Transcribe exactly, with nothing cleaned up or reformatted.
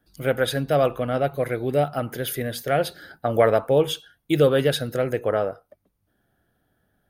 Representa balconada correguda amb tres finestrals amb guardapols i dovella central decorada.